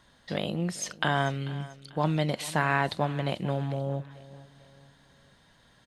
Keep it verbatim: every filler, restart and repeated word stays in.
swings. Um, one minute sad, one minute normal.